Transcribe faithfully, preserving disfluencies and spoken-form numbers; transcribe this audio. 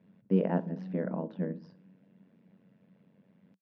The atmosphere alters.